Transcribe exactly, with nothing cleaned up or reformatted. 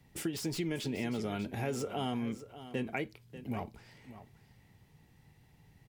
For since you mentioned Amazon, has um, and I well.